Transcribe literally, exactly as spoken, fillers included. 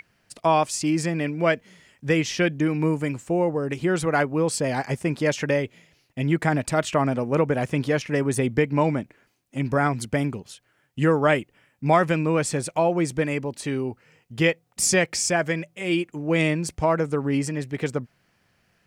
off season and what they should do moving forward. Here's what I will say. I, I think yesterday, and you kind of touched on it a little bit, I think yesterday was a big moment in Browns-Bengals. You're right. Marvin Lewis has always been able to get six, seven, eight wins. Part of the reason is because the